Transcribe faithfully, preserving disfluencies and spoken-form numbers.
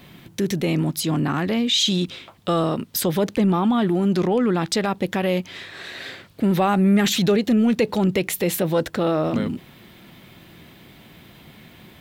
atât de emoționale și uh, să o văd pe mama luând rolul acela pe care cumva mi-aș fi dorit în multe contexte să văd că...